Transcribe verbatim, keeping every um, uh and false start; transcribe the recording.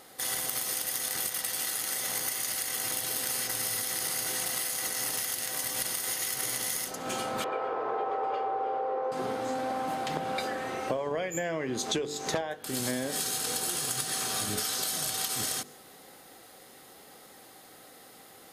Well, right now he's just tacking it.